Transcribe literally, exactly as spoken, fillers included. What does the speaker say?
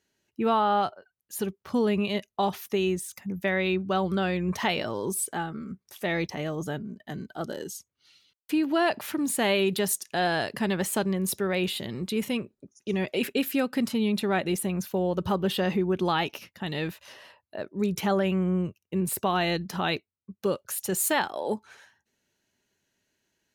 you are sort of pulling it off these kind of very well-known tales, um, fairy tales and, and others. If you work from, say, just a kind of a sudden inspiration, do you think, you know, if, if you're continuing to write these things for the publisher who would like kind of uh, retelling inspired type books to sell,